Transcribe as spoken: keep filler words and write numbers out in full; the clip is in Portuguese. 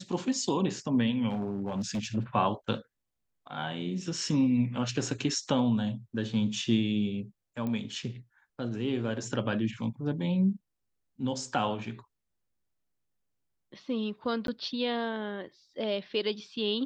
professores também, ou no sentido falta. Mas, assim, eu acho que essa questão, né, da gente realmente fazer vários trabalhos juntos é bem nostálgico. Sim, quando tinha é, feira de ciências,